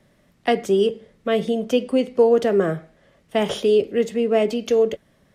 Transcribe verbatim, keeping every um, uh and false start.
Ydy, mae hi'n digwydd bod yma, felly rydw i wedi dod